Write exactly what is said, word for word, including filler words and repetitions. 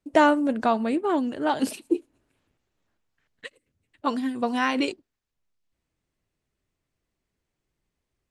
Tâm mình còn mấy vòng nữa lận. Vòng hai, vòng hai đi.